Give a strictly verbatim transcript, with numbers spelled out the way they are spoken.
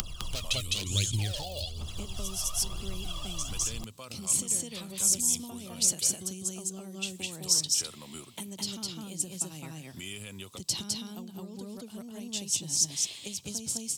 It boasts great things. Consider how small blades a large forest, and the tongue is a fire. The tongue, a world of unrighteousness, is placed